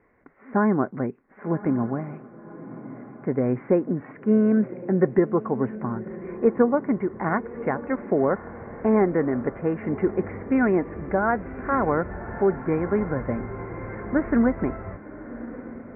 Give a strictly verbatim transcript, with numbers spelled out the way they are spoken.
silently slipping away. Today, Satan's schemes and the biblical response. It's a look into Acts chapter four and an invitation to experience God's power for daily living. Listen with me.